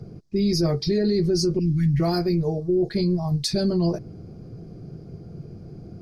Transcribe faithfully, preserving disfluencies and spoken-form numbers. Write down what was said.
These are clearly visible when driving or walking on terminal